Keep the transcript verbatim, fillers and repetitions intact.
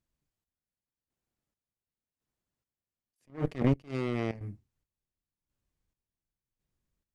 Sí, porque vi que